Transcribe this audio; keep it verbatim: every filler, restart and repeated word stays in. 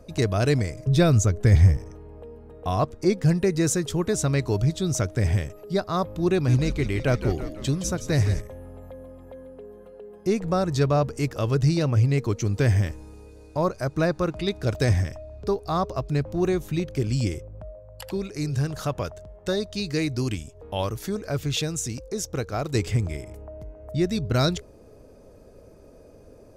के बारे में जान सकते हैं। आप एक घंटे जैसे छोटे समय को भी चुन सकते हैं या आप पूरे महीने के डेटा को चुन सकते हैं। एक बार जब आप एक अवधि या महीने को चुनते हैं और अप्लाई पर क्लिक करते हैं तो आप अपने पूरे फ्लीट के लिए कुल ईंधन खपत, तय की गई दूरी और फ्यूल एफिशिएंसी इस प्रकार देखेंगे। यदि ब्रांच